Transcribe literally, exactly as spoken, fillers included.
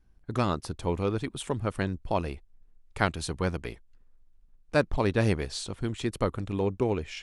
A glance had told her that it was from her friend Polly, Countess of Wetherby, that Polly Davis of whom she had spoken to Lord Dawlish.